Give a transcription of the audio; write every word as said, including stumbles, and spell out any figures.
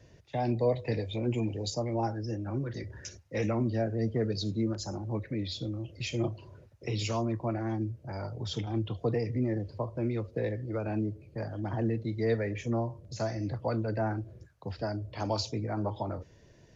چند بار تلویزیون جمهوری اسلامی ما همه زندان بودیم اعلام کرده که به زودی مثلا حکم ایشونو ایشونو اجرا میکنن. اصولا تو خود اوین اتفاق نمیفته، میبرن یک محل دیگه و ایشونو مثلا انتقال دادن، گفتن تماس بگیرن با خانواده.